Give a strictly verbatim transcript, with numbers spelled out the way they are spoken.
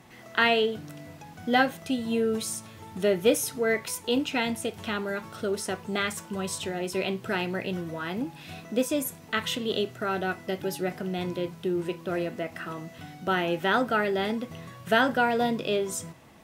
I love to use the This Works In Transit Camera Close-Up Mask Moisturizer and Primer in one. This is actually a product that was recommended to Victoria Beckham by Val Garland. Val Garland is